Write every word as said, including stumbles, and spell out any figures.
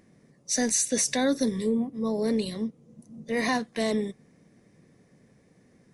Since the start of the new millennium, there have been